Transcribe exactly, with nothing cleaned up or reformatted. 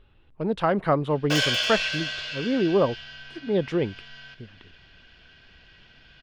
When the time comes, I'll bring you some fresh meat. I really will. Give me a drink. Here, I do.